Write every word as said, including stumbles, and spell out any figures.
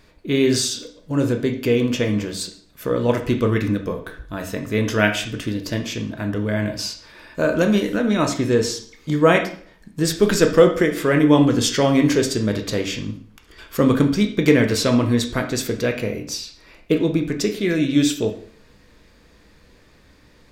is one of the big game changers for a lot of people reading the book, I think, the interaction between attention and awareness. Uh, let me let me ask you this. You write, this book is appropriate for anyone with a strong interest in meditation. From a complete beginner to someone who has practiced for decades, it will be particularly useful